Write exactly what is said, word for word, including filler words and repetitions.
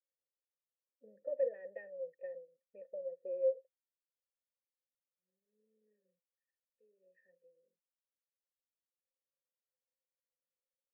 อืมก็เป็นร้านดังเหมือนกันมีคนมาซื้อเยอะอืมดีค่ะดี